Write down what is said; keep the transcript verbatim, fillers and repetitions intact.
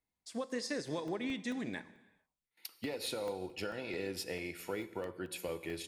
That's what this is. What What are you doing now? Yeah, so Journey is a freight brokerage focused